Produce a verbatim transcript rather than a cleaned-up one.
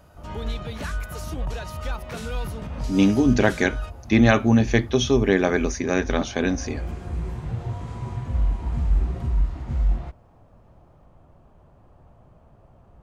Ningún tracker tiene algún efecto sobre la velocidad de transferencia.